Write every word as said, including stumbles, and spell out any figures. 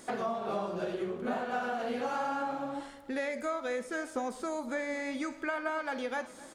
Les gorées se sont sauvés, youpla la la lirette.